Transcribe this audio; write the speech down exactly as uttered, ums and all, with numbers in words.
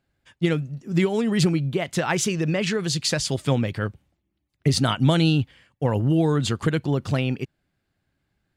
You know, the only reason we get to, I say the measure of a successful filmmaker is not money or awards or critical acclaim.